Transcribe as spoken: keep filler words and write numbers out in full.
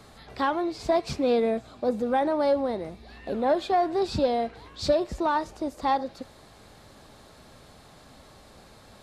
Calvin Sexnader was the runaway winner. A no-show this year, Shakes lost his title to